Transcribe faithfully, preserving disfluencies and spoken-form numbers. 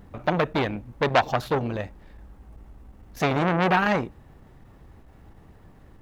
ต้องไปเปลี่ยนไปบอกคอสตูมมาเลยสีนี้มันไม่ได้